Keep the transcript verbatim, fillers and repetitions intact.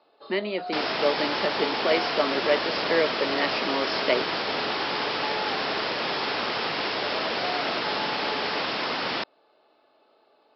Many of these buildings have been placed on the Register of the National Estate.